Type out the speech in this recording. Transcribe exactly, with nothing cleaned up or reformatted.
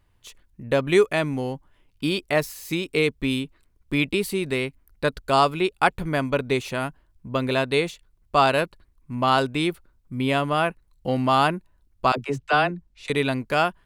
W M O E S C ਏ ਪੀ P T C ਦੇ ਤਤਕਾਵਲੀ ਅੱਠ member ਦੇਸ਼ਾਂ Bangladesh, Bharat, Maldives, Myanmar, Oman, Pakistan, Sri Lanka